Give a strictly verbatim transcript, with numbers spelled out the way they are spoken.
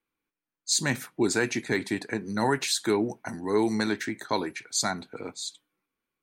Smith was educated at Norwich School and Royal Military College, Sandhurst.